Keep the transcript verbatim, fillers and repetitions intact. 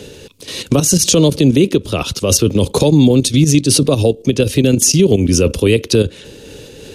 Was ist schon auf den Weg gebracht? Was wird noch kommen? Und wie sieht es überhaupt mit der Finanzierung dieser Projekte